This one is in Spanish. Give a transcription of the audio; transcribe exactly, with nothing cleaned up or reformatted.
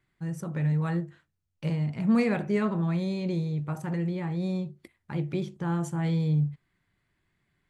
de eso, pero igual eh, es muy divertido como ir y pasar el día ahí. Hay pistas, hay